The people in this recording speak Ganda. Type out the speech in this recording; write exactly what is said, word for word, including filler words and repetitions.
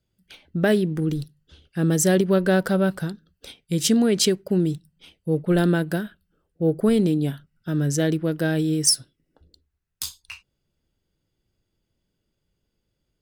Bayibuli, amazaalibwa ga Kabaka, ekimu eky'ekkumi, okulamaga, okwenenya amazaalibwa ga Yesu.